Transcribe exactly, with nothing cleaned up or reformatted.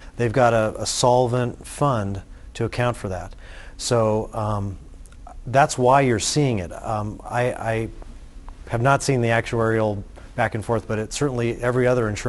They've got a, a solvent fund to account for that. So um, that's why you're seeing it. Um, I, I have not seen the actuarial back and forth, but it certainly every other insurance